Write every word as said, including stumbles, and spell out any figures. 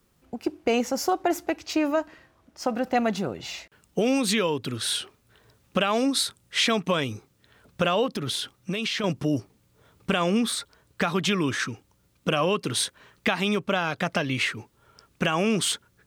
O que pensa, a sua perspectiva sobre o tema de hoje? Uns e outros. Para uns, champanhe. Para outros, nem shampoo. Para uns, carro de luxo. Para outros, carrinho para catar lixo. Para uns,